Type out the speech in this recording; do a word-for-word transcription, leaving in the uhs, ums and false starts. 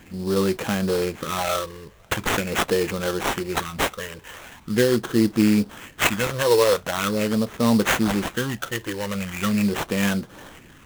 really kind of um, took center stage whenever she was on screen. Very creepy. She doesn't have a lot of dialogue in the film, but she's this very creepy woman, and you don't understand